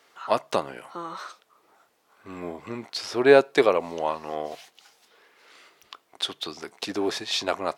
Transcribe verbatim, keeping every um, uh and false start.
あったのよ。ああもうほんとそれやってからもうあのちょっと起動 し, しなくなっ